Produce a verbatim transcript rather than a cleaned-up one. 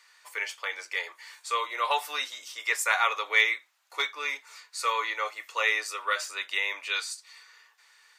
finish playing this game. So, you know, hopefully he, he gets that out of the way quickly, so, you know, he plays the rest of the game just